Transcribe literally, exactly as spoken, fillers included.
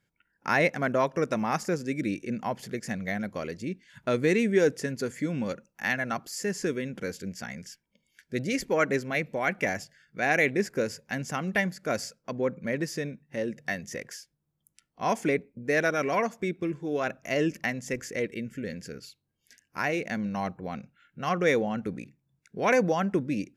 I am a doctor with a master's degree in obstetrics and gynecology, a very weird sense of humor, and an obsessive interest in science. The G-Spot is my podcast where I discuss and sometimes cuss about medicine, health, and sex. Of late, there are a lot of people who are health and sex ed influencers. I am not one, nor do I want to be. What I want to be